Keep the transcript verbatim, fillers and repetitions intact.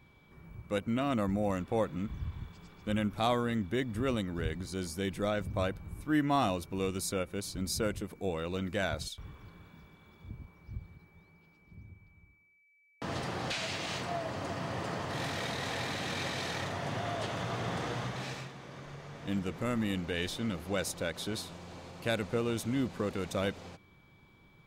But none are more important than empowering big drilling rigs as they drive pipe three miles below the surface in search of oil and gas. In the Permian Basin of West Texas, Caterpillar's new prototype